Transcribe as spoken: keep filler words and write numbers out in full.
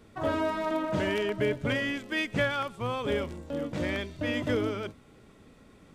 Baby, please be careful if you can't be good.